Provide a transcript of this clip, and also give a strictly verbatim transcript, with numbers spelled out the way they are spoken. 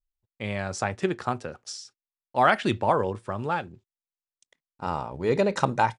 and scientific contexts are actually borrowed from Latin. Ah, we're going to come back